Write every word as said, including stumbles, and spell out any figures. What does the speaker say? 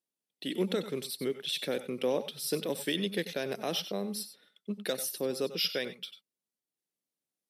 Die Unterkunftsmöglichkeiten dort sind auf wenige kleine Ashrams und Gasthäuser beschränkt.